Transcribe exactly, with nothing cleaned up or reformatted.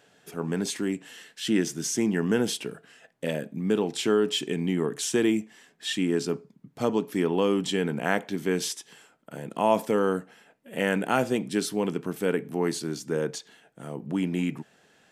Her ministry, she is the senior minister at Middle Church in New York City. She is a public theologian, an activist, an author, and I think just one of the prophetic voices that uh, we need.